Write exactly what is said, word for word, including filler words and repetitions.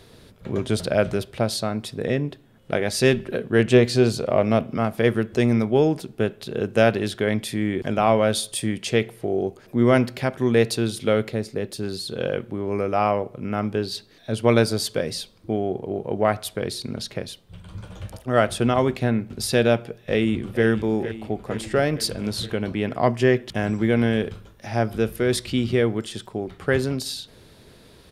We'll just add this plus sign to the end. Like I said, regexes are not my favorite thing in the world, but uh, that is going to allow us to check for, we want capital letters, lowercase letters, uh, we will allow numbers as well as a space, or, or a white space in this case. Alright, so now we can set up a variable called constraint, and this is going to be an object, and we're going to have the first key here, which is called presence.